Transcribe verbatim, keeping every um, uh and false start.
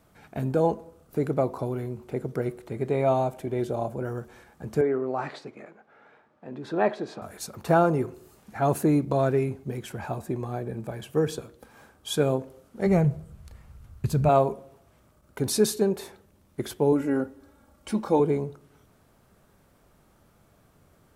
And don't think about coding. Take a break, take a day off, two days off, whatever, until you're relaxed again. And do some exercise. I'm telling you, healthy body makes for healthy mind and vice versa. So again, it's about consistent exposure to coding